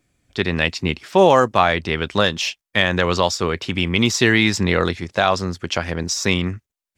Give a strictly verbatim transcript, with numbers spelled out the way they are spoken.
did in nineteen eighty-four by David Lynch. And there was also a T V miniseries in the early two thousands, which I haven't seen.